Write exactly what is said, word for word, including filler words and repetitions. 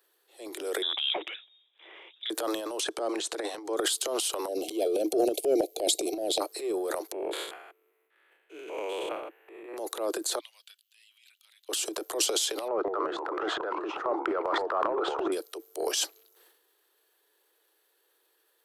Henkilöriita. Britannian uusi pääministeri Boris Johnson on jälleen puhunut voimakkaasti maansa E U-eron puolesta. Demokraatit sanovat, ettei virkarikossyyteprosessin aloittamista presidentti Trumpia vastaan ole suljettu pois.